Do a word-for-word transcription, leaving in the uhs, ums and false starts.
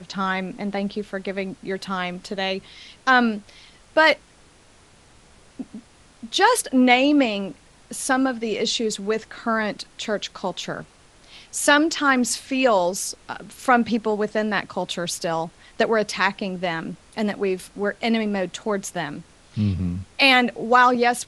time, and thank you for giving your time today. Um, but just naming some of the issues with current church culture sometimes feels uh, from people within that culture still that we're attacking them and that we've we're enemy mode towards them. Mm-hmm. And while yes,